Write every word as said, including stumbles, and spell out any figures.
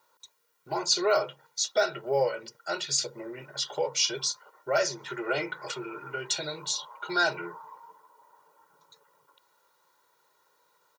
"Montserrat" spent the war in anti-submarine escort ships, rising to the rank of lieutenant commander.